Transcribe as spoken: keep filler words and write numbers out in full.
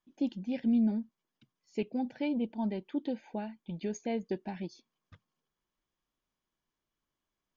Pithique-d'Irminon, ces contrées dépendaient toutefois du diocèse de Paris.